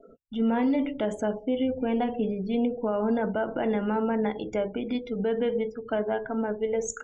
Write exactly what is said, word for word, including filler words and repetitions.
Jumanne tutasafiri kwenda kijijini kuwaona baba na mama na itabidi tubebe vitu kadhaa kama vile